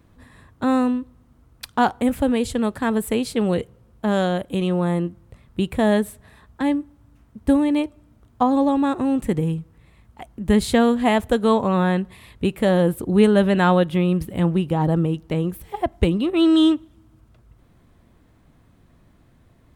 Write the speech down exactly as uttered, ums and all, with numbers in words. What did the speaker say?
um, a informational conversation with uh, anyone because I'm doing it all on my own today. The show have to go on because we're living our dreams and we gotta make things happen. You know what I mean?